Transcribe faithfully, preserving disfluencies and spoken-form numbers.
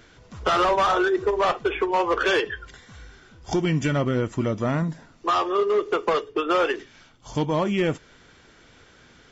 سلام علیکم، وقت شما بخیر. خوب این جناب فولادوند؟ ممنون و سپاسگزاریم. خب آقای